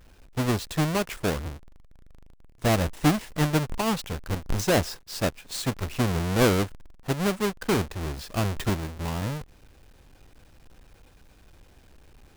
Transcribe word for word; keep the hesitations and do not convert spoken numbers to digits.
He was too much for him. That a thief and impostor could possess such superhuman nerve had never occurred to his untutored mind.